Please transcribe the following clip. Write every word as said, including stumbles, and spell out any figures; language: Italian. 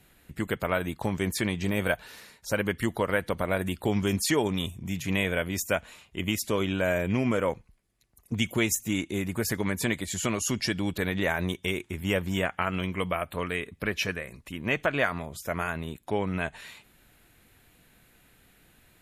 più che parlare di Convenzione di Ginevra sarebbe più corretto parlare di convenzioni di Ginevra, vista e visto il numero di, questi, eh, di queste convenzioni che si sono succedute negli anni e, e via via hanno inglobato le precedenti. Ne parliamo stamani con